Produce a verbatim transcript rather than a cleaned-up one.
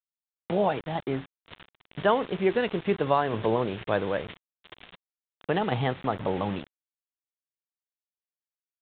Boy, that is... Don't... If you're going to compute the volume of bologna, by the way... But now my hands smell like bologna.